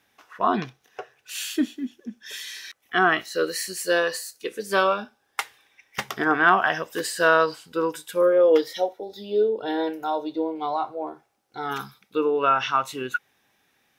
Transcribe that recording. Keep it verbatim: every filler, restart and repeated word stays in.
Fun. Alright, so this is uh, Skippazoa, and I'm out. I hope this uh, little tutorial was helpful to you, and I'll be doing a lot more uh, little uh, how-tos.